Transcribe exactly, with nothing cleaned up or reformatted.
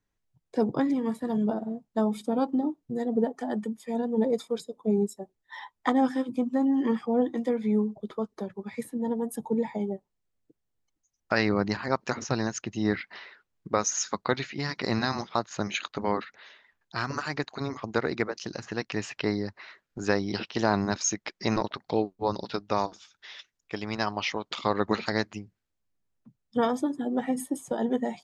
طب قولي مثلا بقى، لو افترضنا ان انا بدأت اقدم فعلا ولقيت فرصة كويسة، انا بخاف جدا من حوار الانترفيو، بتوتر وبحس ان انا بنسى كل حاجة. أيوة، دي حاجة بتحصل لناس كتير. بس فكري فيها كأنها محادثة مش اختبار. أهم حاجة تكوني محضرة إجابات للأسئلة الكلاسيكية، زي احكي لي عن نفسك، ايه نقط القوة ونقط الضعف، كلميني عن مشروع التخرج والحاجات دي. انا اصلا ساعات بحس السؤال بتاع